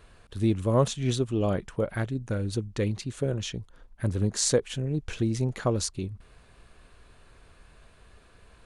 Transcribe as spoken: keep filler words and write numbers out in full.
To the advantages of light were added those of dainty furnishing and an exceptionally pleasing colour scheme.